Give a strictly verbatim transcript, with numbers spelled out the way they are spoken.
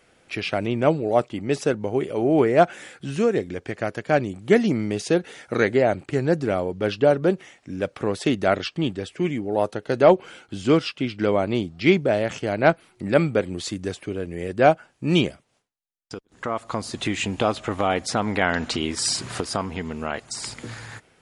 کێشانەی ناو وڵاتی میسر بەهۆی ئەوەیە زۆرێک لە پێکهاتەکانی گەلی میسر ڕێگەیان پێ نەدراوە بەشدار بن لە پرۆسەی داڕشتنی دەستوری وڵاتەکەدا و زۆر شتیش لەوانەی جێی بایەخیانە لەم بەرنووسی دەستورە نوێدا نییە. The draft constitution does provide some guarantees for some human rights.